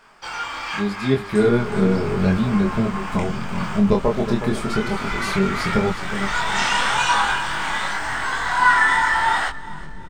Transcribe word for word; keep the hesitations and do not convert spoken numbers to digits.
de se dire que euh, la vie ne compte, enfin, on ne doit pas compter que sur cette, cette aventure.